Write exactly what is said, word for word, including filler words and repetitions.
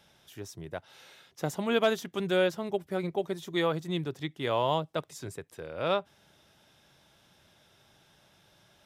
주셨습니다. 자, 선물 받으실 분들 선곡표 확인 꼭 해주시고요. 혜진님도 드릴게요. 떡튀순 세트.